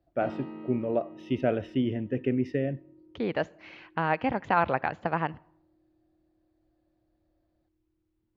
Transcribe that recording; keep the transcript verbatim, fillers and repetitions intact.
päässyt kunnolla sisälle siihen tekemiseen. Kiitos. Äh, kerroksä Arla kanssa vähän